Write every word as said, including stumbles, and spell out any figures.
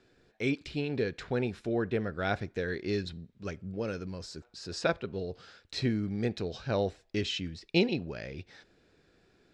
eighteen to twenty-four demographic there is like one of the most susceptible to mental health issues anyway.